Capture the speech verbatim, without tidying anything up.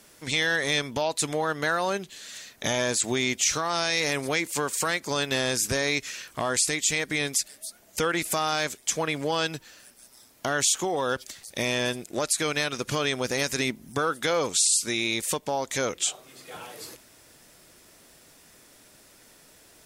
Here in Baltimore, Maryland, as we try and wait for Franklin as they are state champions, thirty-five twenty-one our score. And let's go now to the podium with Anthony Burgos, the football coach.